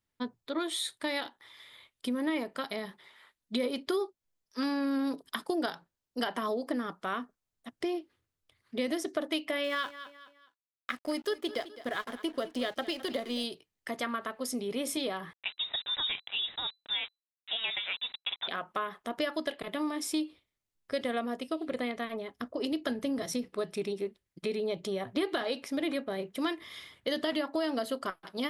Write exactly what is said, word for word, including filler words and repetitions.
Nah, terus kayak gimana ya Kak ya? Dia itu mm, aku nggak nggak tahu kenapa, tapi dia itu seperti kayak aku itu tidak berarti buat dia, tapi itu dari kacamataku sendiri sih ya. Apa? Tapi aku terkadang masih ke dalam hatiku aku bertanya-tanya, aku ini penting nggak sih buat diri dirinya dia? Dia baik, sebenarnya dia baik. Cuman itu tadi aku yang nggak sukanya,